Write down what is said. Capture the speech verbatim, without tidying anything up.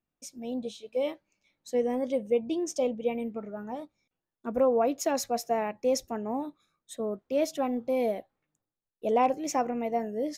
Main டிஷ்ஷுக்கு. So இது வந்துட்டு வெட்டிங் ஸ்டைல் பிரியாணின்னு போட்டிருக்காங்க. அப்புறம் ஒயிட் சாஸ் பாஸ்தா டேஸ்ட் பண்ணோம். ஸோ டேஸ்ட் வந்துட்டு எல்லா இடத்துலையும் சாப்பிட்ற மாதிரி தான் இருந்தது.